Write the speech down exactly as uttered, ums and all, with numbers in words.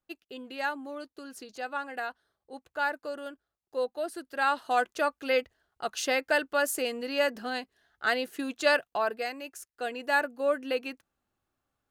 organic India मूळ तुलसीच्या वांगडा, उपकार करून कोकोसूत्रा हॉट चॉकोलेट, अक्षयकल्प सेंद्रीय धंय आनी फ्युचर ऑरगॅनिक्स कणीदार गोड लेगीत